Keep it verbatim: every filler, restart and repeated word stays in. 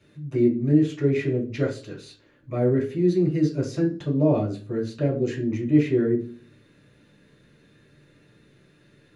the administration of justice by refusing his assent to laws for establishing judiciary